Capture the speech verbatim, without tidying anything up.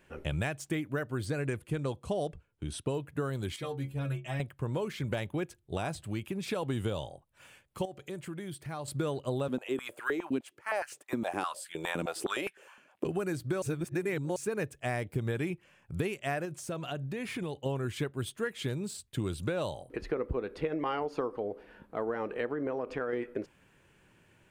And that's State Representative Kendall Culp, who spoke during the Shelby County Ag Promotion Banquet last week in Shelbyville. Culp introduced House Bill eleven eighty-three, which passed in the House unanimously. But when his bill hit the Senate Ag Committee, they added some additional ownership restrictions to his bill. It's going to put a ten-mile circle around every military